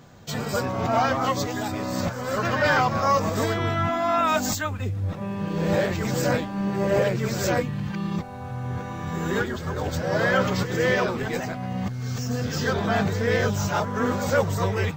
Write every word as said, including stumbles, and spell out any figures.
Heel, heel, heel,